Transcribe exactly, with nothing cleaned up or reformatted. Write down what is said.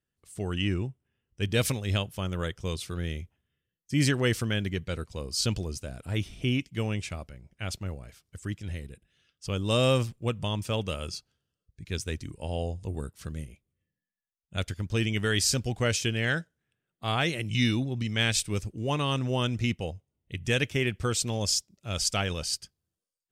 for you. They definitely help find the right clothes for me. It's an easier way for men to get better clothes. Simple as that. I hate going shopping. Ask my wife. I freaking hate it. So I love what Bombfell does because they do all the work for me. After completing a very simple questionnaire, I and you will be matched with one-on-one people, a dedicated personal uh, stylist.